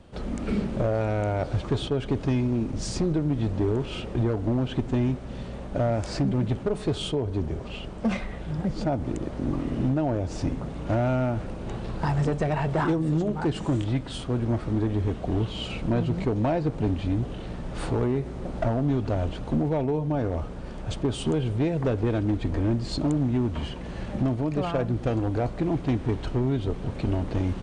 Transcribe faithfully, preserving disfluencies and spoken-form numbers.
Ah, as pessoas que têm síndrome de Deus e algumas que têm a síndrome de professor de Deus. Sabe, não é assim. Ah, Ai, mas é desagradável. Eu nunca demais. escondi que sou de uma família de recursos, mas uhum. o que eu mais aprendi foi a humildade como valor maior. As pessoas verdadeiramente grandes são humildes. Não vão claro. deixar de entrar no lugar porque não tem petróleo, porque não tem